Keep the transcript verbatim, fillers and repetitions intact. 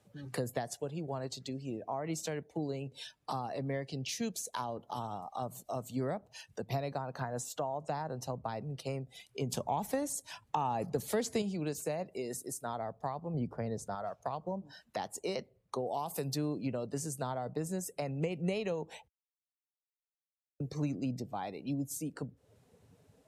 because that's what he wanted to do. He had already started pulling uh, American troops out uh, of, of Europe. The Pentagon kind of stalled that until Biden came into office. Uh, the first thing he would have said is, it's not our problem. Ukraine is not our problem. That's it. Go off and do, you know, this is not our business. And made NATO completely divided. You would see